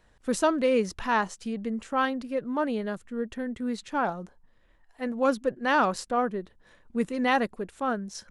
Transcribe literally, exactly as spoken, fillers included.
For some days past he had been trying to get money enough to return to his child, and was but now started, with inadequate funds.